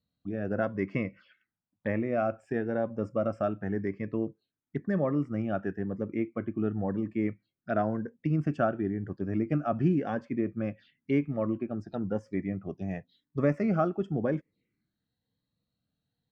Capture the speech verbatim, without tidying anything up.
ये अगर आप देखें, पहले आज से अगर आप दस बारह साल पहले देखें तो इतने मॉडल्स नहीं आते थे, मतलब एक पर्टिकुलर मॉडल के अराउंड तीन से चार वेरिएंट होते थे, लेकिन अभी आज की डेट में एक मॉडल के कम से कम दस वेरिएंट होते हैं। तो वैसे ही हाल कुछ मोबाइल